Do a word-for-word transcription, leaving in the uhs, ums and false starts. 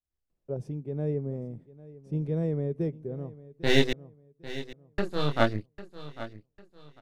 Ahora, sin que nadie me, sin que nadie me detecte, ¿o no? Sí, sí, sí, sí. Es todo fácil, es todo fácil.